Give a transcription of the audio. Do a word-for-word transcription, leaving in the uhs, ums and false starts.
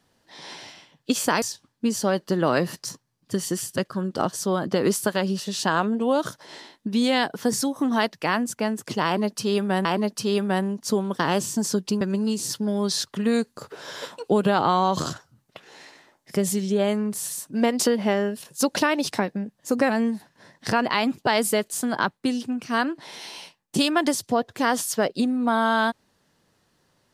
Ich sag's, wie es heute läuft. Das ist, da kommt auch so der österreichische Charme durch. Wir versuchen heute ganz, ganz kleine Themen, kleine Themen zu umreißen, so Dinge, Feminismus, Glück oder auch Resilienz, Mental Health, so Kleinigkeiten, sogar man ran ein, zwei Sätzen abbilden kann. Thema des Podcasts war immer